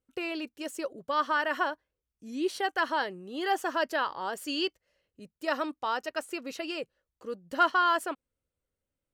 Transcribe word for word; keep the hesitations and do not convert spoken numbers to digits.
काक्टेल् इत्यस्य उपाहारः ईषतः नीरसः च आसीत् इत्यहं पाचकस्य विषये क्रुद्धः आसम्।